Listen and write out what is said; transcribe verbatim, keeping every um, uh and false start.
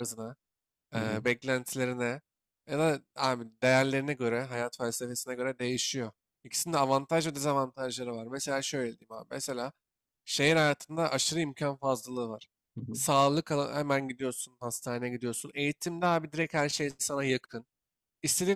tarzına, Hı hı. e, beklentilerine ya da abi değerlerine göre, hayat felsefesine göre değişiyor. İkisinin de avantaj ve dezavantajları var. Mesela şöyle diyeyim abi. Mesela şehir hayatında aşırı imkan fazlalığı var. Hı hı. Sağlık alan- hemen gidiyorsun, hastaneye gidiyorsun. Eğitimde abi direkt her şey sana yakın. İstediğin